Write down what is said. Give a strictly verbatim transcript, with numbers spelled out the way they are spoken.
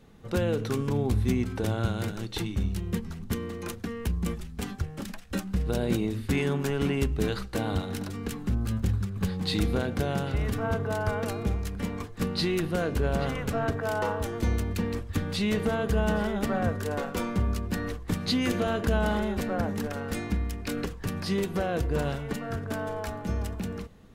Perto novidade, vai e vir me libertar. Devagar, devagar, devagar, devagar, devagar, devagar, devagar.